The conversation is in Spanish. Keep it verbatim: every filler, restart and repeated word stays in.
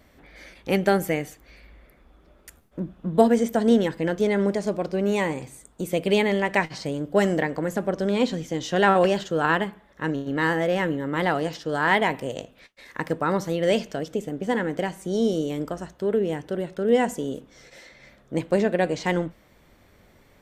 Entonces, vos ves estos niños que no tienen muchas oportunidades y se crían en la calle y encuentran como esa oportunidad, ellos dicen, yo la voy a ayudar a mi madre, a mi mamá, la voy a ayudar a que, a que podamos salir de esto, ¿viste? Y se empiezan a meter así en cosas turbias, turbias, turbias y después yo creo que ya en un